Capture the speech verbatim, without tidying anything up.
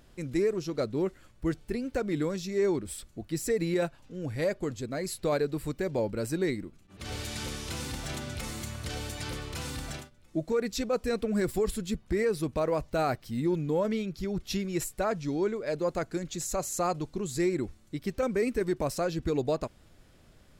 vender o jogador por trinta milhões de euros, o que seria um recorde na história do futebol brasileiro. O Coritiba tenta um reforço de peso para o ataque e o nome em que o time está de olho é do atacante Sassá do Cruzeiro e que também teve passagem pelo Botafogo.